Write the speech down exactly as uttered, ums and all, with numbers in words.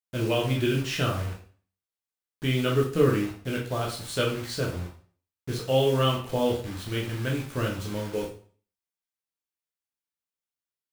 and while he didn't shine, being number thirty in a class of seventy-seven, his all-around qualities made him many friends among both